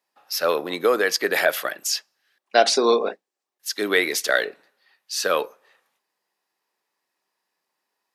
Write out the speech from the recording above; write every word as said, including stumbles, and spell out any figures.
So when you go there, it's good to have friends. Absolutely. It's a good way to get started. So